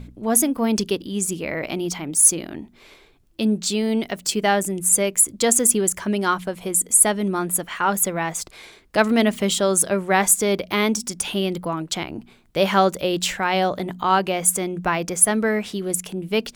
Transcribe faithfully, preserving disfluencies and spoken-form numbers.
wasn't going to get easier anytime soon. In June of two thousand six, just as he was coming off of his seven months of house arrest, government officials arrested and detained Guangcheng. They held a trial in August, and by December, he was convicted